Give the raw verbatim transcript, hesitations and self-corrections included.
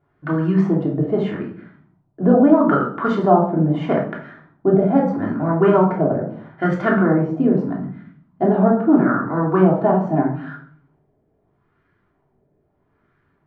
usage of the fishery. The whaleboat pushes off from the ship, with the headsman or whale killer as temporary steersman, and the harpooner or whale fastener